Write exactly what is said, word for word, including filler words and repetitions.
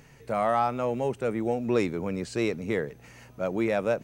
I know most of you won't believe it when you see it and hear it, but we have that